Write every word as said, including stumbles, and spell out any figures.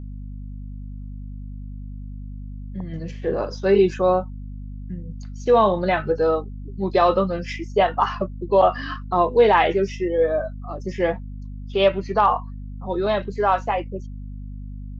嗯，是的，所以说，嗯，希望我们两个的目标都能实现吧。不过，呃，未来就是呃，就是谁也不知道，然后永远不知道下一刻